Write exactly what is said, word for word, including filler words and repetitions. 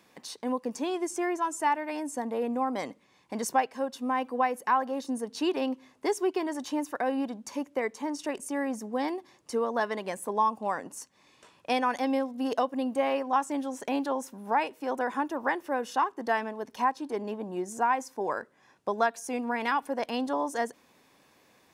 And will continue the series on Saturday and Sunday in Norman. And despite Coach Mike White's allegations of cheating, this weekend is a chance for O U to take their ten straight series win to eleven against the Longhorns. And on M L B opening day, Los Angeles Angels right fielder Hunter Renfroe shocked the Diamond with a catch he didn't even use his eyes for. But luck soon ran out for the Angels as